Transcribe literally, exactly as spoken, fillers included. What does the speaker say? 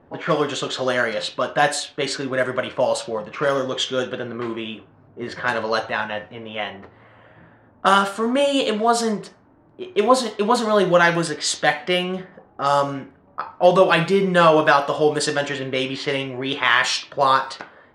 the trailer just looks hilarious, but that's basically what everybody falls for. The trailer looks good, but then the movie is kind of a letdown at, in the end. Uh, for me, it wasn't, it wasn't, it wasn't really what I was expecting. Um, although I did know about the whole Misadventures in Babysitting rehashed plot